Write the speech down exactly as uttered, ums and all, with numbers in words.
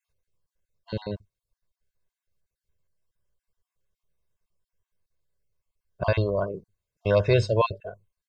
مم. ايوه ايوه، يبقى في اصابات يعني.